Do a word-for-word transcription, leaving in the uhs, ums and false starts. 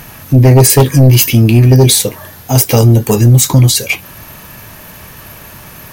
debe ser indistinguible del Sol, hasta donde podemos conocer.